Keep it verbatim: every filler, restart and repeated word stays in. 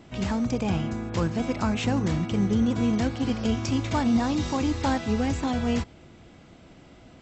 home today, or visit our showroom conveniently located at twenty-nine forty-five U S Highway